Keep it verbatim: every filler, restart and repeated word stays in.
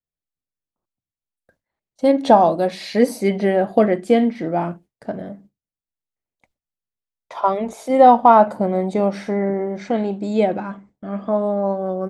先找个实习制或者兼职吧，可能。长期的话，可能就是顺利毕业吧，然后